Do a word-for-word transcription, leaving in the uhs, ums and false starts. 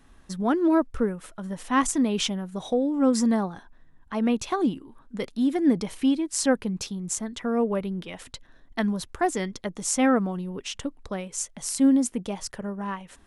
As one more proof of the fascination of the whole Rosanella, I may tell you that even the defeated Serpentine sent her a wedding gift, and was present at the ceremony which took place as soon as the guests could arrive.